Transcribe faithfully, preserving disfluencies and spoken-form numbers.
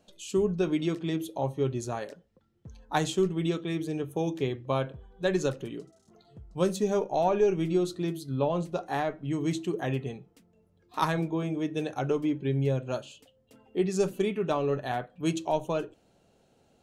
Shoot the video clips of your desire. I shoot video clips in four K, but that is up to you. Once you have all your videos clips, launch the app you wish to edit in. I am going with an Adobe Premiere Rush. It is a free to download app which offers